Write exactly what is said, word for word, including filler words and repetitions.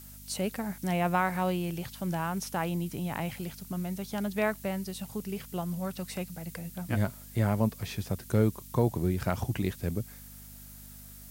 Zeker. Nou ja, waar haal je je licht vandaan? Sta je niet in je eigen licht op het moment dat je aan het werk bent? Dus een goed lichtplan hoort ook zeker bij de keuken. Ja, ja, ja, want als je staat te keuken, koken wil je graag goed licht hebben.